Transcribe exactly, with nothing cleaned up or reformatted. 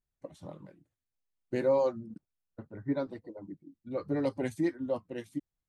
personalmente. Pero los prefiero antes que los M V P. Lo, pero los prefiero, los prefiero